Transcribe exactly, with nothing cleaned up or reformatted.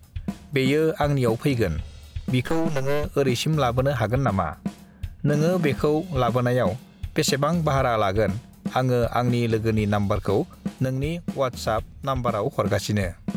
बेयो आंनियाव फैगोन। बिखौ नोङो ओरैसिम लाबोनो हागोन नामा? नोङो बेखौ लाबोनायाव बेसेबां भारा लागोन? आङो आंनि लोगोनि नाम्बारखौ नोंनि वाट्सएप नाम्बाराव हरगासिनो।